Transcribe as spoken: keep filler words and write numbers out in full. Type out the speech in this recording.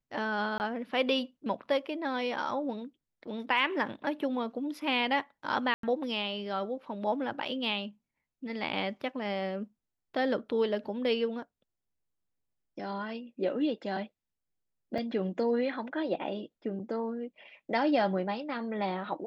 Ờ, phải đi một tới cái nơi ở quận quận tám lận, nói chung là cũng xa đó, ở ba bốn ngày rồi quốc phòng bốn là bảy ngày, nên là chắc là tới lượt tôi là cũng đi luôn á. Trời ơi, dữ vậy trời. Bên trường tôi không có dạy. Trường tôi đó giờ mười mấy năm là học